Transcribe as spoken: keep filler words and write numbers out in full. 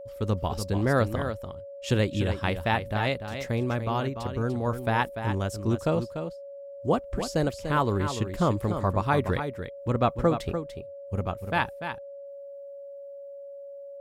for the Boston, for the Boston Marathon. Marathon. Should I eat Should a high-fat diet, diet to train my body to burn more fat and less glucose? glucose? What percent what of calories, calories should come from, come carbohydrate? from carbohydrate? What about what protein? About protein? What about what fat? About fat?